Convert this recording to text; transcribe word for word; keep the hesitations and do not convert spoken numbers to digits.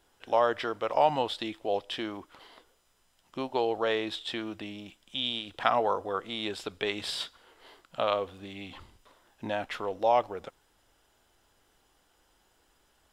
larger, but almost equal to Google raised to the e power, where e is the base of the natural logarithm.